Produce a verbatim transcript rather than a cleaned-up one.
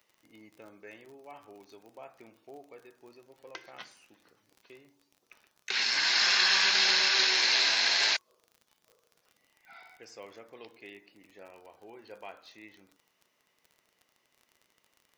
e também o arroz. Eu vou bater um pouco, aí depois eu vou colocar açúcar, ok? Pessoal, já coloquei aqui já o arroz, já bati junto